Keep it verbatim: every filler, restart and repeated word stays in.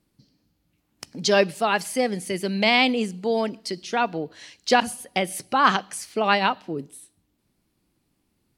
Job five seven says, a man is born to trouble just as sparks fly upwards.